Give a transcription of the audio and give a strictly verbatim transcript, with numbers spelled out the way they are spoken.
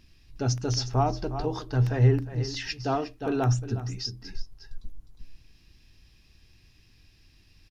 dass das Vater-Tochter-Verhältnis stark belastet ist.